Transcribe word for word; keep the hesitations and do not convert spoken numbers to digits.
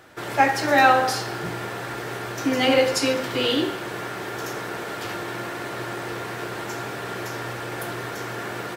Factor out negative two p